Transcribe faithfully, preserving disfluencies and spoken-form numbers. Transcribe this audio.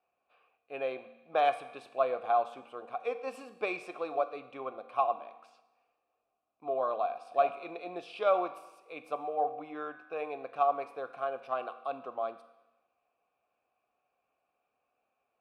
in a massive display of how supes are in co- it, this is basically what they do in the comics, more or less. Like in, in the show, it's it's a more weird thing. In the comics, they're kind of trying to undermine